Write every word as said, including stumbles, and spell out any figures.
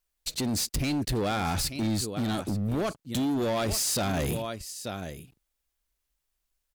questions tend to ask is, you know, what do I say?